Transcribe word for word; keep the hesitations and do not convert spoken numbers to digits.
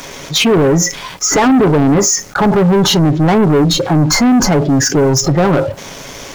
Tutor's sound awareness, comprehension of language and turn-taking skills develop.